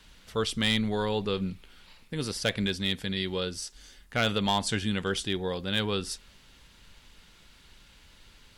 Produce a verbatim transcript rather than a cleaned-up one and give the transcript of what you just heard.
first main world of, I think it was the second Disney Infinity, was kind of the Monsters University world, and it was